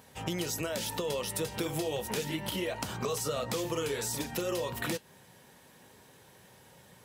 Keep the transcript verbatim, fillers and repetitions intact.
И не знаешь, что ждет его вдалеке. Глаза добрые, свитерок в клетке.